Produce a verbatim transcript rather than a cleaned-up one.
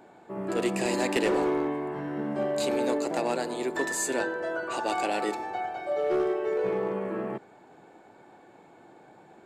取り替えなければ君の傍らにいることすらはばかられる。